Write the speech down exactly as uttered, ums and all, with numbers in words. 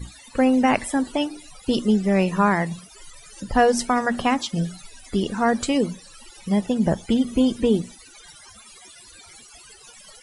Bring back something? Beat me very hard. Suppose farmer catch me? Beat hard too. Nothing but beat, beat, beat.